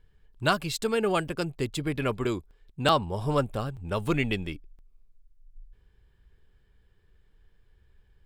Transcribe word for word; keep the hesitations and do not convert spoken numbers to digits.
నాకిష్టమైన వంటకం తెచ్చిపెట్టినప్పుడు నా మొహమంతా నవ్వు నిండింది.